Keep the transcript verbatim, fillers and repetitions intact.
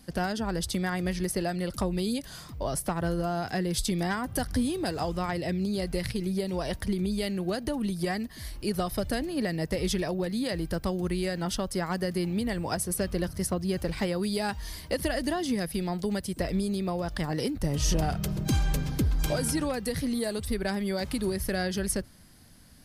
تاج على اجتماع مجلس الأمن القومي. واستعرض الاجتماع تقييم الأوضاع الأمنية داخليا وإقليميا ودوليا، إضافة إلى النتائج الأولية لتطور نشاط عدد من المؤسسات الاقتصادية الحيوية إثر إدراجها في منظومة تأمين مواقع الإنتاج. وزير الداخلية لطفي إبراهيم يؤكد إثر جلسة